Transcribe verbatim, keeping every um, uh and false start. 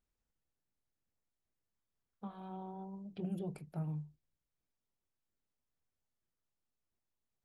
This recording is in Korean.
아, 너무 좋았겠다.